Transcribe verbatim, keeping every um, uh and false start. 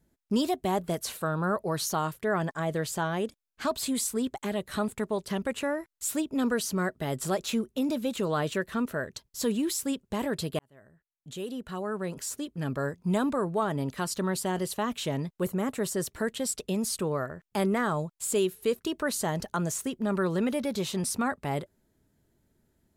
Need a bed that's firmer or softer on either side? Helps you sleep at a comfortable temperature? Sleep Number Smart Beds let you individualize your comfort, so you sleep better together. J D Power ranks Sleep Number number one in customer satisfaction with mattresses purchased in-store. And now, save fifty percent on the Sleep Number Limited Edition Smart Bed